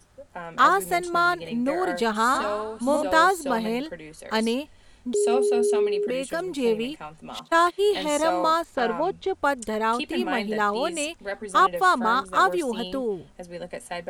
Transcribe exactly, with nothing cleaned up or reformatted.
આ સન્માન નૂરજહાં, મુમતાઝ મહેલ અને બેગમ જેવી શાહી હેરમમાં સર્વોચ્ચ પદ ધરાવતી મહિલાઓને આપવામાં આવ્યું હતું.